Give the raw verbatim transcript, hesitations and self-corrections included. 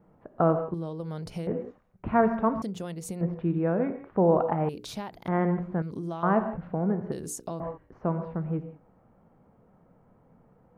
of Lola Montez. Karis Thompson joined us in the studio for a chat and some live performances of songs from his